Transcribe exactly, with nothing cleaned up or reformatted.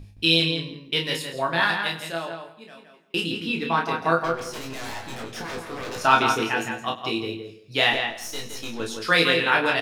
in in this format. And so, you know, A D P, Devontae Parker, is sitting there at, you know, triple throw. This obviously hasn't updated yet since he was traded, and I went